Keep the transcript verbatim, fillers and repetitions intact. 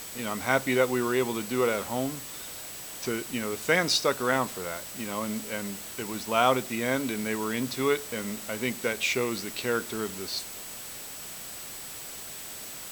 You know, I'm happy that we were able to do it at home. To, you know, the fans stuck around for that, you know, and, and it was loud at the end and they were into it, and I think that shows the character of this